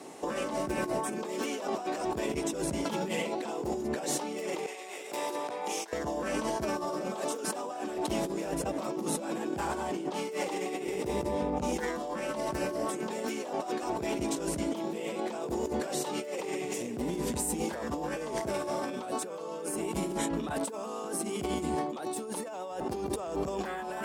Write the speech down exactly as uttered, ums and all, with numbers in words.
Tumelia mpaka kweli chozi limekauka shie. Machozi wana kivu yatapanguzwa na nani die. Tumelia mpaka kweli chozi limekauka shie. Mivisi machozi, machozi, machozi ya watoto wa Goma.